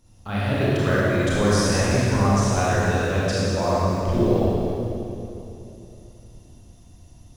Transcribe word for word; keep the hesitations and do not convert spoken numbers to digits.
I headed directly towards the heavy bronze ladder that led to the bottom of the pool.